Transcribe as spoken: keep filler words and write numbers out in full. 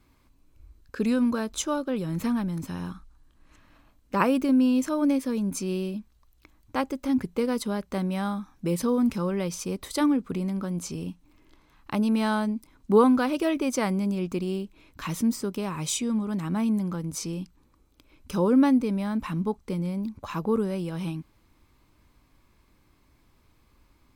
그리움과 추억을 연상하면서요. 나이듦이 서운해서인지 따뜻한 그때가 좋았다며 매서운 겨울 날씨에 투정을 부리는 건지 아니면 무언가 해결되지 않는 일들이 가슴속에 아쉬움으로 남아있는 건지 겨울만 되면 반복되는 과거로의 여행.